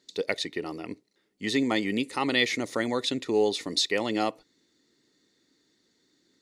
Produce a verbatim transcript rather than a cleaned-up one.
to execute on them. Using my unique combination of frameworks and tools from scaling up